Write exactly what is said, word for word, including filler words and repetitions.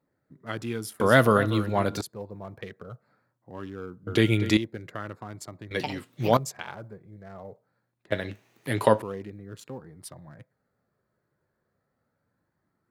ideas forever, forever and you've and wanted to spill them on paper, or you're digging deep and trying to find something that you've once had that you now can in- incorporate into your story in some way.